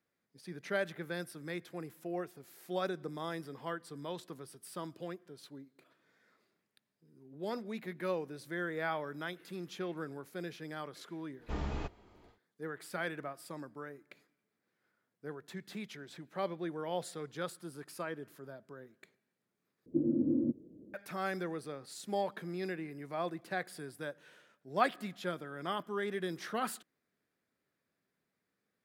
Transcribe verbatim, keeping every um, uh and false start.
You see, the tragic events of May twenty-fourth have flooded the minds and hearts of most of us at some point this week. One week ago, this very hour, nineteen children were finishing out a school year. They were excited about summer break. There were two teachers who probably were also just as excited for that break. At that time, there was a small community in Uvalde, Texas that liked each other and operated in trust.